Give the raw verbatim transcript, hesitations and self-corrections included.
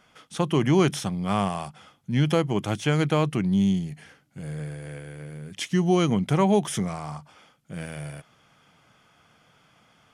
佐藤良悦さんがニュータイプを立ち上げた後に、えー、地球防衛軍テラフォークスが、えー